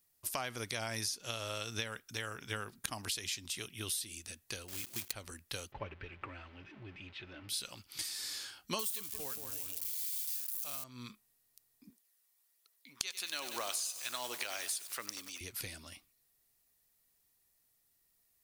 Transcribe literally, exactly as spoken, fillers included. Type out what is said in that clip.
five of the guys, uh, their their their conversations, you'll you'll see that uh, we we covered uh, quite a bit of ground with with each of them. So, most importantly, um, get to know Russ and all the guys from the immediate family.